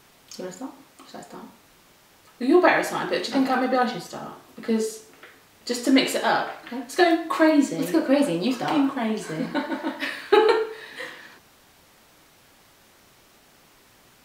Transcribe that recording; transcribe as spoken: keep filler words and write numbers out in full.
You want to start? Should I start? Well, you're better at starting, but do you think okay. maybe I should start? Because just to mix it up. Okay. Let's go crazy. Let's go crazy and you start. Fucking crazy.